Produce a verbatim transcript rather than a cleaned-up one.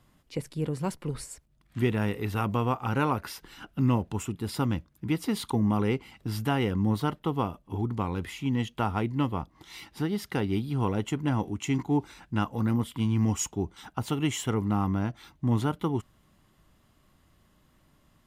Český rozhlas Plus. Věda je i zábava a relax. No, posuďte sami. Vědci zkoumali, zda je Mozartova hudba lepší než ta Haydnova z hlediska jejího léčebného účinku na onemocnění mozku. A co když srovnáme Mozartovu